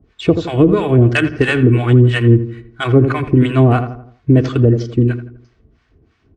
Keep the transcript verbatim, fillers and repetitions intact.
Sur son rebord oriental s'élève le mont Rinjani, un volcan culminant à mètres d'altitude.